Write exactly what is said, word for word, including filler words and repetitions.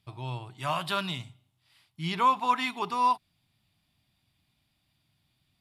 하고 여전히 잃어버리고도